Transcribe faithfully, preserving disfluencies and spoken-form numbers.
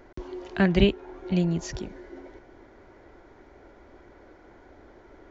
андрей леницкий